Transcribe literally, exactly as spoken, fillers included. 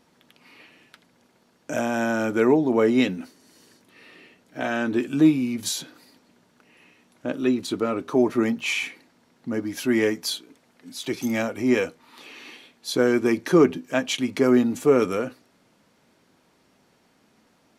Uh, they're all the way in, and it leaves, that leaves about a quarter inch, maybe three eighths sticking out here. So they could actually go in further